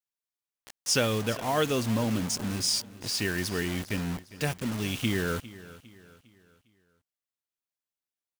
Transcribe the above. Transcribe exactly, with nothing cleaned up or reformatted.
So there are those moments in this series where you can definitely hear